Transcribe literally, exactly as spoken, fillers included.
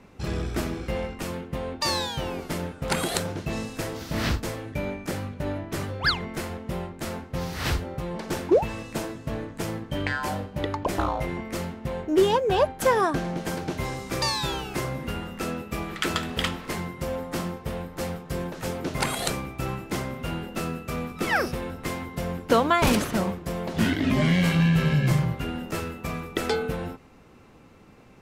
¡Bien hecho! Toma eso.